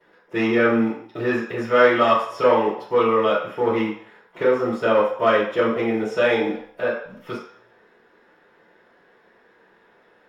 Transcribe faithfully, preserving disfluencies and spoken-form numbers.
The um his his very last song, spoiler alert, before he kills himself by jumping in the Seine. Uh, for,